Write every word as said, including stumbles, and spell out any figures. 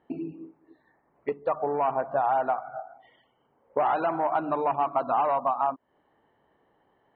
اتقوا الله تعالى واعلموا أن الله قد عرض